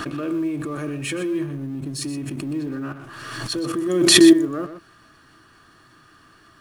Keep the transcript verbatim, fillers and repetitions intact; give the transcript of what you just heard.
let me go ahead and show you, and then you can see if you can use it or not. So if we go to the row,